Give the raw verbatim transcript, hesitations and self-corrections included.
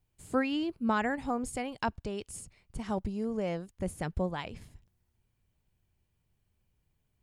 Free modern homesteading updates to help you live the simple life.